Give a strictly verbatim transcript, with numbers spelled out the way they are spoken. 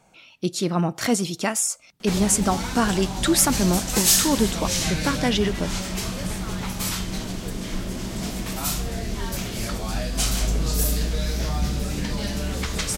et qui est vraiment très efficace, eh bien c'est d'en parler tout simplement autour de toi, de partager le post.